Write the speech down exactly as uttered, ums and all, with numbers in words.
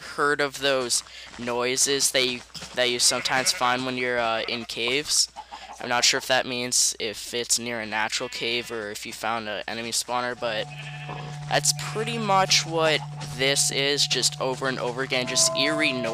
heard of those noises that you that you sometimes find when you're uh, in caves. I'm not sure if that means if it's near a natural cave or if you found an enemy spawner, but that's pretty much what this is, just over and over again, just eerie noise.